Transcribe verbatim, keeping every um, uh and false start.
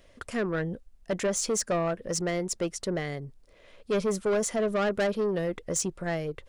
Cameron addressed his God as man speaks to man, yet his voice had a vibrating note as he prayed,